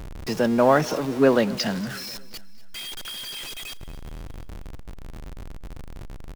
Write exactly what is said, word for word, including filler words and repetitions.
to the north of Willington.